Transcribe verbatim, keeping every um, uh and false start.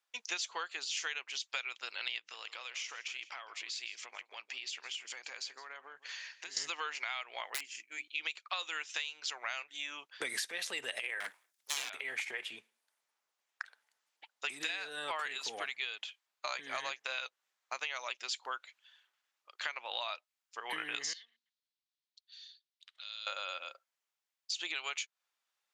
I think this quirk is straight up just better than any of the like other stretchy powers we see from like One Piece or Mister Fantastic or whatever. This mm-hmm. is the version I would want where you, you make other things around you. Like especially the air. Yeah. The air stretchy. Like it that is, uh, part pretty is cool. pretty good. I like mm-hmm. I like that. I think I like this quirk kind of a lot for what mm-hmm. it is. Uh, speaking of which,